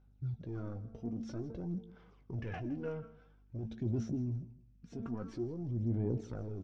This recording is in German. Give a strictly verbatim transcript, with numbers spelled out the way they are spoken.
der Produzentin und der Händler mit gewissen Situationen, wie wir jetzt eine